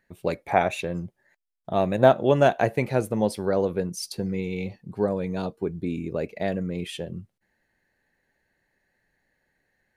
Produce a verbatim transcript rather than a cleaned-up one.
like passion. Um, and that one that I think has the most relevance to me growing up would be like animation.